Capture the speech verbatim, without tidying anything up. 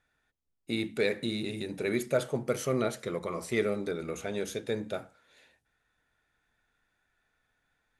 y, pe- y- y entrevistas con personas que lo conocieron desde los años setenta.